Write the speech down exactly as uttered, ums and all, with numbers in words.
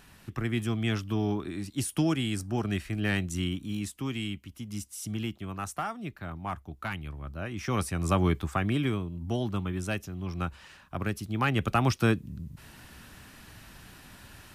проведем между историей сборной Финляндии и историей пятидесятисемилетнего наставника Марку Канерва, да, еще раз я назову эту фамилию, болдом обязательно нужно обратить внимание, потому что